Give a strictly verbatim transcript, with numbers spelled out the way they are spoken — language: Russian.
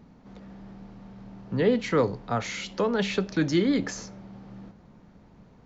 Нейчел, а что насчет Людей Икс?